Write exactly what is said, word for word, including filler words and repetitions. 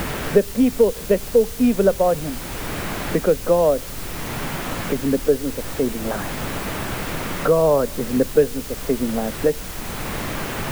the people that spoke evil about him, because God is in the business of saving lives. God is in the business of saving lives. Let's